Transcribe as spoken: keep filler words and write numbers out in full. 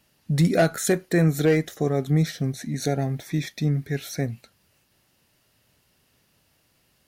The acceptance rate for admissions is around fifteen percent.